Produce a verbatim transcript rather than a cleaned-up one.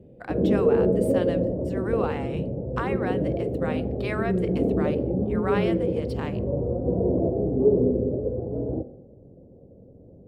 of Joab, the son of Zeruiah, Ira the Ithrite, Gareb the Ithrite, Uriah the Hittite,